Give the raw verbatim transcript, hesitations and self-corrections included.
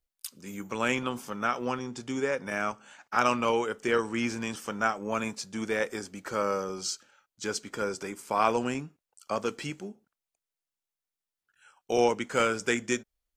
Do you blame them for not wanting to do that? Now, I don't know if their reasonings for not wanting to do that is because just because they following other people, or because they did